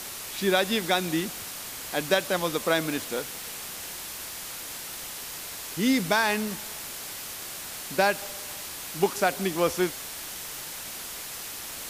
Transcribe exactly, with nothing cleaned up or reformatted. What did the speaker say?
Shri Rajiv Gandhi, at that time was the Prime Minister, he banned that book Satanic Verses.